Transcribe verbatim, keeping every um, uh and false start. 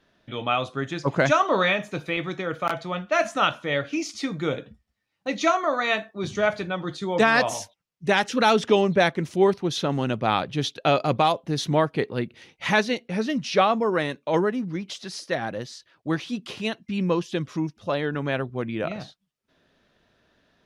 Miles Bridges. Okay. John Morant's the favorite there at five to one. That's not fair. He's too good. Like John Morant was drafted number two overall. That's that's what I was going back and forth with someone about, just uh, about this market. Like, hasn't hasn't John Morant already reached a status where he can't be most improved player no matter what he does? Yeah.